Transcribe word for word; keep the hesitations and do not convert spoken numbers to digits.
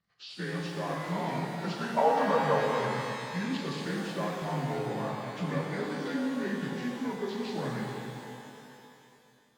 Stamps dot com is the ultimate builder. Use the Stamps dot com mobile app to know everything you need to keep your business running.